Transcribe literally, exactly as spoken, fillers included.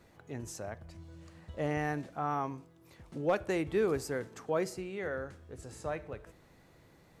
insect. And um, what they do is they're twice a year, it's a cyclic.